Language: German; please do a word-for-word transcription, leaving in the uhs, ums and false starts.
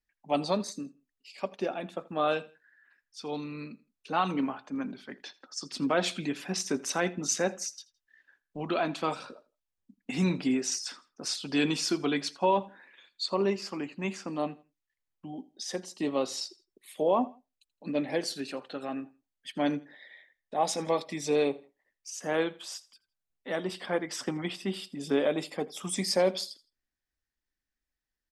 Aber ansonsten, ich habe dir einfach mal so einen Plan gemacht im Endeffekt, dass du zum Beispiel dir feste Zeiten setzt, wo du einfach hingehst, dass du dir nicht so überlegst, boah, soll ich, soll ich nicht, sondern du setzt dir was vor und dann hältst du dich auch daran. Ich meine, da ist einfach diese Selbstehrlichkeit extrem wichtig, diese Ehrlichkeit zu sich selbst.